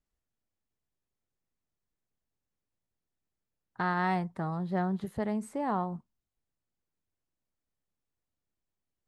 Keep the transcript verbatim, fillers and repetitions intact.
Ah, então já é um diferencial.